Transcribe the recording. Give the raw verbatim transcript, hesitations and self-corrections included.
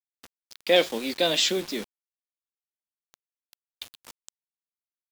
Careful, he's gonna shoot you.